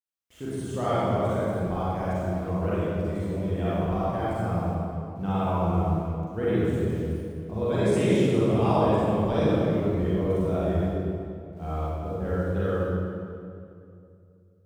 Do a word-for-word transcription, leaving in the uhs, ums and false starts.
should subscribe to our Texas podcast if you don't already. Please only be out on podcast, not, not on um, radio stations. Although many stations on the holidays don't play them, we wouldn't be opposed to that either. Uh, but they're, they're